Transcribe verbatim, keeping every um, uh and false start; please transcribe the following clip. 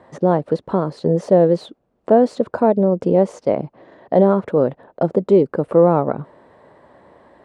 His life was passed in the service first of Cardinal d'Este and afterward of the Duke of Ferrara.